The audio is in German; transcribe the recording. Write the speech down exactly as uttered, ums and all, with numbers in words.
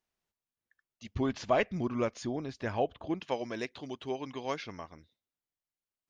Die Pulsweitenmodulation ist der Hauptgrund, warum Elektromotoren Geräusche machen.